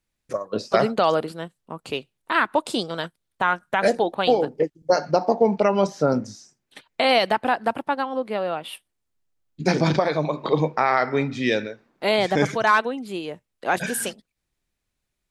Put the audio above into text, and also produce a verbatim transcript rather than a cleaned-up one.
dólares, Tudo em tá? dólares, né? Ok. Ah, pouquinho, né? Tá, tá É, pouco ainda. pô, é- dá, dá pra comprar uma Sands. É, dá pra, dá pra pagar um aluguel, eu acho. Dá pra pagar uma, co- a água em dia, né? É, dá pra pôr água em dia. Eu acho que sim.